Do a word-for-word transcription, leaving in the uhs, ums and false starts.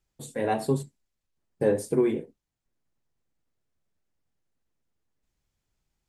los pedazos se destruyen.